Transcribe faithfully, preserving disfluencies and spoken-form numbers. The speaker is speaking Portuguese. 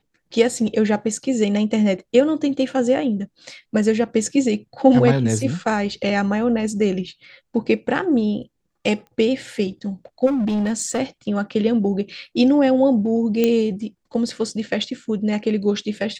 Que assim, eu já pesquisei na internet. Eu não tentei fazer ainda, mas eu já pesquisei É a como é que maionese, se né? faz é a maionese deles, porque para mim é perfeito, combina certinho aquele hambúrguer e não é um hambúrguer de, como se fosse de fast food, né? Aquele gosto de fast